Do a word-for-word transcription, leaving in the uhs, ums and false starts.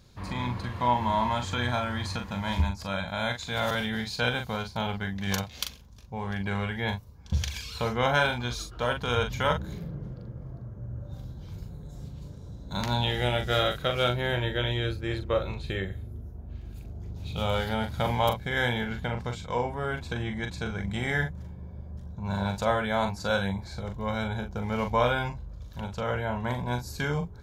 Team Tacoma, I'm going to show you how to reset the maintenance light. I actually already reset it, but it's not a big deal. We'll redo it again. So go ahead and just start the truck. And then you're going to go come down here and you're going to use these buttons here. So you're going to come up here and you're just going to push over till you get to the gear. And then it's already on setting. So go ahead and hit the middle button. And it's already on maintenance too.